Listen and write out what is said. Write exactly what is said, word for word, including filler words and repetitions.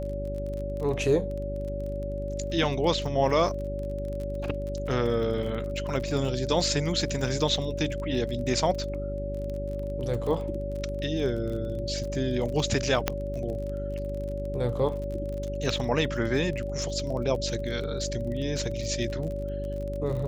Ok. Et en gros, à ce moment-là, euh, du coup, on habitait dans une résidence. Et nous, c'était une résidence en montée. Du coup, il y avait une descente. D'accord. Et euh, c'était, en gros, c'était de l'herbe. En gros. D'accord. Et à ce moment-là, il pleuvait. Du coup, forcément, l'herbe, ça, c'était mouillé, ça glissait et tout. Mmh.